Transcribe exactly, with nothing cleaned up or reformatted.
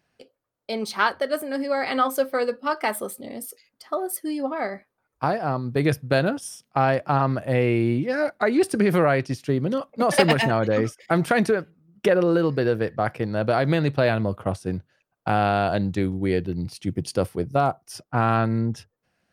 in chat that doesn't know who you are, and also for the podcast listeners, tell us who you are. I am Biggest Benus. I am a, yeah, I used to be a variety streamer, not not so much nowadays. I'm trying to get a little bit of it back in there, but I mainly play Animal Crossing uh, and do weird and stupid stuff with that. And